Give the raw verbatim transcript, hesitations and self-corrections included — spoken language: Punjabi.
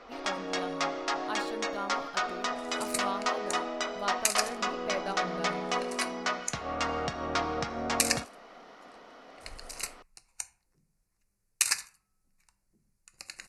ਆਉਂਦੀਆਂ ਹਨ। ਆਸ਼ੰਕਾਵਾਂ ਅਤੇ ਅਫਵਾਹਾਂ ਦਾ ਵਾਤਾਵਰਣ ਵੀ ਪੈਦਾ ਹੁੰਦਾ ਹੈ।